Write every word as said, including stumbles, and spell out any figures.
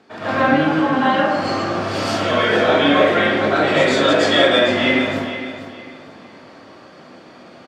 Okay, so let's go then.